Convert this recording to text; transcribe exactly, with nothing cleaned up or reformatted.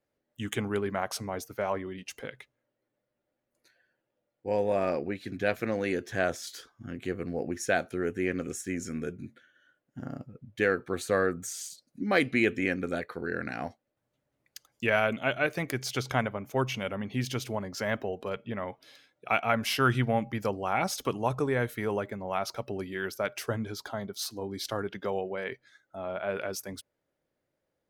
you can really maximize the value at each pick. Well, uh, we can definitely attest, uh, given what we sat through at the end of the season, that uh, Derek Brassard's might be at the end of that career now. Yeah, and I, I think it's just kind of unfortunate. I mean, he's just one example, but, you know, I, I'm sure he won't be the last, but luckily I feel like in the last couple of years, that trend has kind of slowly started to go away uh, as, as things